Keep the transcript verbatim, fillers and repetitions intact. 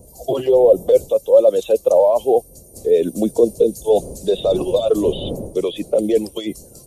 Julio, Alberto, a toda la mesa de trabajo, eh, muy contento de saludarlos, pero sí también muy,